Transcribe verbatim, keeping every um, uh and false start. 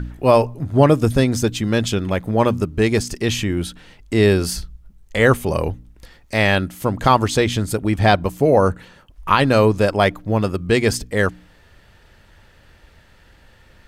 Well, one of the things that you mentioned, like one of the biggest issues is airflow. And from conversations that we've had before, I know that like one of the biggest air